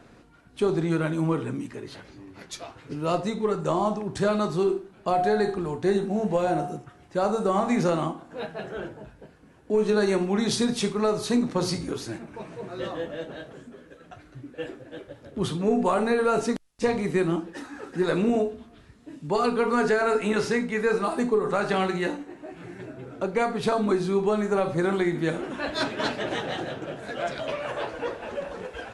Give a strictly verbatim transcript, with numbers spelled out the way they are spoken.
चौधरी होरां दी उम्र लम्मी करी छड्डी। अच्छा राती को दांत उठ्या ना तो आटे वाले कलोटे च मूँह बाया ना क्या तो दांत ही सा ना वो जरा ये मुड़ी सिर छिकड़ा तो सिंह फंसी गई उसने उस मुंह बाढ़ने वाला सिंह क्या की थे ना जरा मुंह बाहर कटना चाह रहा इं सिंह की थे नाल ही कलोटा चांट गया अग्गा पिछा मजूबा की तरह फिरन लगी पिया।